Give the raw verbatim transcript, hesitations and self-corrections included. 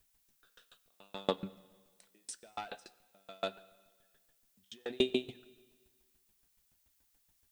Um, it's got uh, Jenny